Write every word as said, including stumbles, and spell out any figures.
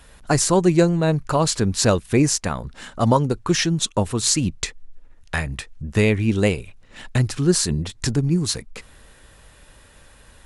I saw the young man cast himself face down among the cushions of a seat, and there he lay and listened to the music.